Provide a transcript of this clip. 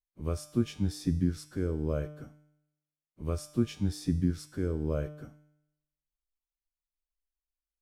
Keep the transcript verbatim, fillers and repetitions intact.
Восточно-сибирская лайка. Восточно-сибирская лайка.